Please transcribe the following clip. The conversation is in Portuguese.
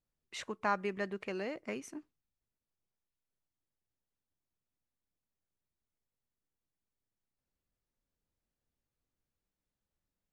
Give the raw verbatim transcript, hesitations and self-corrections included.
escutar a Bíblia do que ler, é isso?